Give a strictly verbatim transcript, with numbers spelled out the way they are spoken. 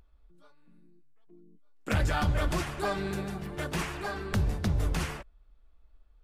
ప్రజాప్రభుత్వం ప్రభుత్వం